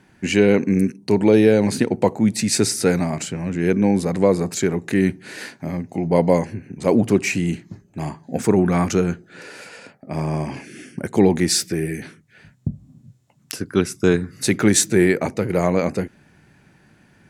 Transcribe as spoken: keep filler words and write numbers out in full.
že tohle je vlastně opakující se scénář, jo? Že jednou za dva, za tři roky Kulbaba zaútočí na offroadáře, ekologisty, cyklisty. cyklisty a tak dále a tak.